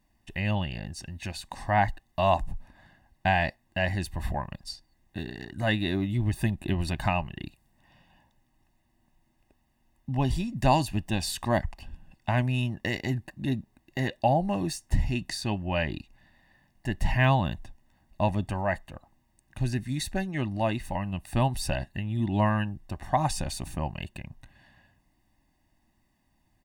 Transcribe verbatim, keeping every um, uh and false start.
Aliens and just crack up at at his performance. Like, it, you would think it was a comedy. What he does with this script, I mean, it it it, it almost takes away the talent of a director. Because if you spend your life on the film set and you learn the process of filmmaking,